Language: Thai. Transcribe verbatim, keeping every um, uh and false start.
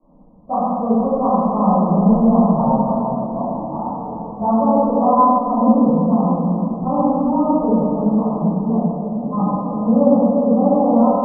จากคือผู้ชายชายคนนี้ไม่ยอมไปหาของเขาแล้วก็คิดว่าเขาไม่ถึงใจเพราะฉะนั้นแค่เปลี่ยนเป็นของนิดเดียวทำเรื่องคือได้เลยนะ